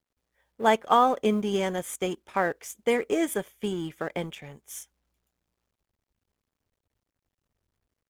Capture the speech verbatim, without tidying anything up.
Like all Indiana state parks, there is a fee for entrance.